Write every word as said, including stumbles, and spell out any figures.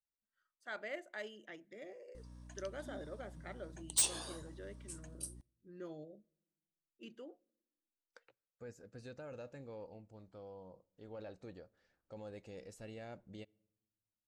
¿Sabes? Hay, hay de drogas a drogas, Carlos, y considero yo de que no, no. ¿Y tú? Pues, pues yo la verdad tengo un punto igual al tuyo, como de que estaría bien.